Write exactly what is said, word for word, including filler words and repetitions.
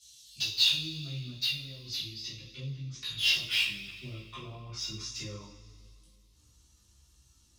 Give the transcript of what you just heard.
The two main materials used in the building's construction were glass and steel.